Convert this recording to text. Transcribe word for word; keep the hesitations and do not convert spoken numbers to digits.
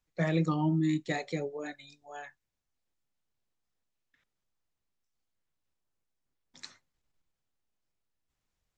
पहलगांव में क्या क्या हुआ है नहीं हुआ है।